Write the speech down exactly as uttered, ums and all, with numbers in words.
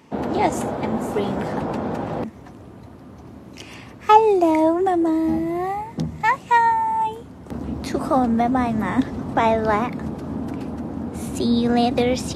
Yes I'm free ค่ะ Hello มามา Hi Hi ทุกคนบ๊ายบายนะไปแล้ว See you later